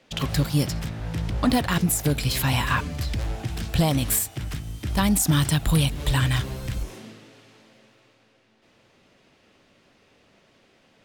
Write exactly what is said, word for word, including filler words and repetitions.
strukturiert und hat abends wirklich Feierabend. Planix, dein smarter Projektplaner.